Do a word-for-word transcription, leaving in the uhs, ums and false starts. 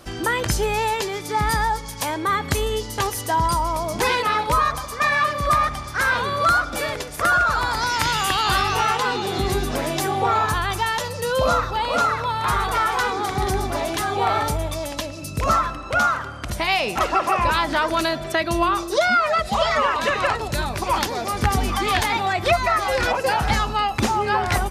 My chin is up and my feet don't stall. When I walk my walk, I'm walking tall. I got a new way to walk. I got a new walk, way walk. to walk. I got a new way to walk. Walk, walk. Hey, guys, y'all want to take a walk? Yeah, let's do it. Let's go. Come on, come on. You got me.